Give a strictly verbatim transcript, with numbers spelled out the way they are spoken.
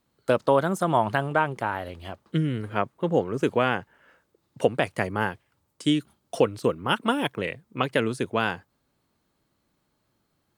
เติบโตทั้งสมองทั้งร่างกายอะไรอย่างเงี้ยครับอืมครับคือผมรู้สึกว่าผมแปลกใจมากที่คนส่วนมากๆเลยมักจะรู้สึกว่า